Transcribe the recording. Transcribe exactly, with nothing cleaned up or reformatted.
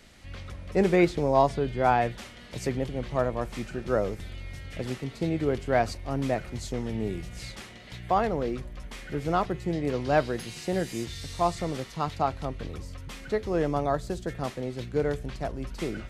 Innovation will also drive a significant part of our future growth as we continue to address unmet consumer needs. Finally, there's an opportunity to leverage the synergies across some of the Tata companies, particularly among our sister companies of Good Earth and Tetley Tea,